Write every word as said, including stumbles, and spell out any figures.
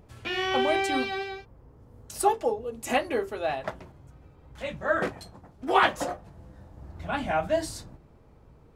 I'm way too supple and tender for that. Hey, Bird. What? Can I have this?